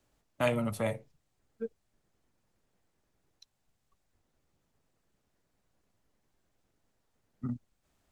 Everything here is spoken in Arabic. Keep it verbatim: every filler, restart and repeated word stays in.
ايوه انا فاهم.